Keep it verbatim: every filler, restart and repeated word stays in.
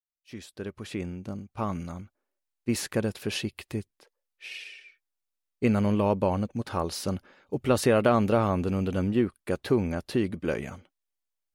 kysste det på kinden, pannan, viskade ett försiktigt shh, innan hon la barnet mot halsen och placerade andra handen under den mjuka, tunga tygblöjan.